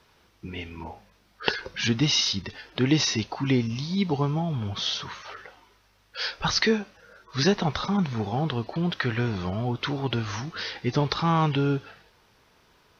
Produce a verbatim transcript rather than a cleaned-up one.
mes mots. Je décide de laisser couler librement mon souffle. Parce que vous êtes en train de vous rendre compte que le vent autour de vous est en train de